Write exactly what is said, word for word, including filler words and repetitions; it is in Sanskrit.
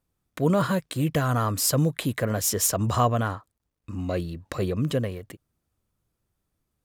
पुनः कीटानां सम्मुखीकरणस्य सम्भावना मयि भयं जनयति।